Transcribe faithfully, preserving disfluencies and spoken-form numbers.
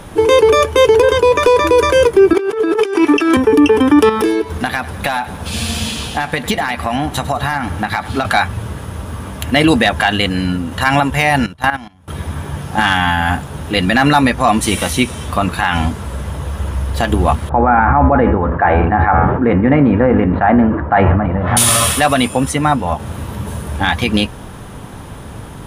นะครับก็เป็นคิดอายของเฉพาะทางนะครับแล้วก็ในรูปแบบการเล่นทางลำแพนทางอ่าเล่นไปน้ำลำไปพร้อมสีกระชิกค่อนข้างสะดวกเพราะว่าเฮาบ่ได้โดดไกลนะครับเล่นอยู่ในนี่เลยเล่นสายหนึ่งไต่ขึ้นมานี่เลยครับแล้ววันนี้ผมสิมาบอกอ่าเทคนิค